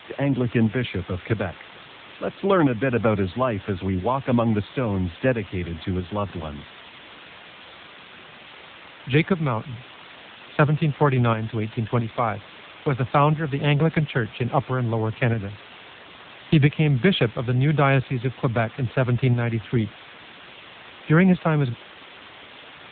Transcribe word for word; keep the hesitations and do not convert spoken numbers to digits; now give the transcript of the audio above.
Anglican Bishop of Quebec. Let's learn a bit about his life as we walk among the stones dedicated to his loved ones. Jacob Mountain, seventeen forty-nine to eighteen twenty-five, was the founder of the Anglican Church in Upper and Lower Canada. He became bishop of the new Diocese of Quebec in seventeen ninety-three. During his time as